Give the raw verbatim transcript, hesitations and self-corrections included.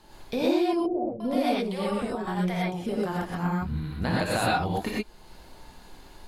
英語で日本語を学びたいっていうかかな。なんかさ、目的